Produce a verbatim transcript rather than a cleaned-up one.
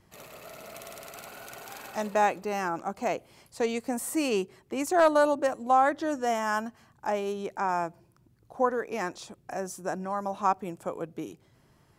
and back down. Okay, so you can see these are a little bit larger than a uh, quarter inch as the normal hopping foot would be.